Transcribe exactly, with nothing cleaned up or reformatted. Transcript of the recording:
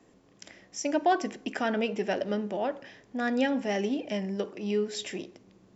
Singapore Economic Development Board Nanyang Valley and Loke Yew Street